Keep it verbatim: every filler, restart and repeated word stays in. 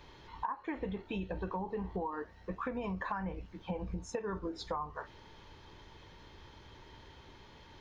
After the defeat of the Golden Horde, the Crimean Khanate became considerably stronger.